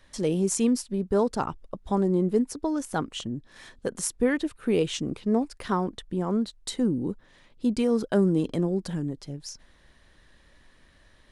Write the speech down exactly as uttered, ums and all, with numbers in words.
He seems to be built up upon an invincible assumption that the spirit of creation cannot count beyond two. He deals only in alternatives.